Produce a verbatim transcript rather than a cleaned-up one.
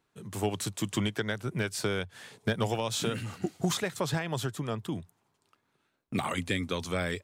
bijvoorbeeld to, toen ik er net, net, uh, net nog was. Uh, hoe, hoe slecht was Heijmans er toen aan toe? Nou, ik denk dat wij